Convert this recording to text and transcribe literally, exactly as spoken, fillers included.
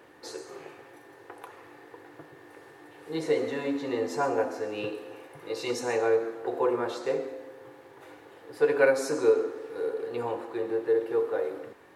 にせんじゅういちねんさんがつに震災が起こりまして、それからすぐ日本福音ルーテル教会